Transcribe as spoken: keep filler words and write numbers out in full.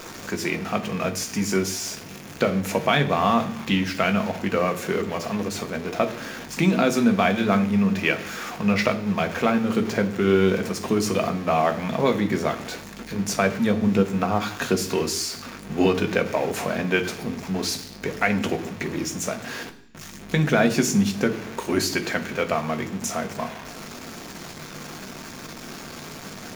gesehen hat. Und als dieses dann vorbei war, die Steine auch wieder für irgendwas anderes verwendet hat. Es ging also eine Weile lang hin und her. Und da standen mal kleinere Tempel, etwas größere Anlagen. Aber wie gesagt, im zweiten Jahrhundert nach Christus wurde der Bau vollendet und muss beeindruckend gewesen sein. Wenngleich es nicht der größte Tempel der damaligen Zeit war.